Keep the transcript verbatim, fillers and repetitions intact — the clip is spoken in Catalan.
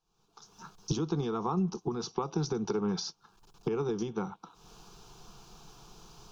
Jo tenia davant unes plates d'entremès. Era de vida.